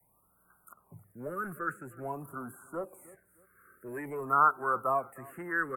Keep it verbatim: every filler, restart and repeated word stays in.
one, verses one through six. Believe it or not, we're about to hear what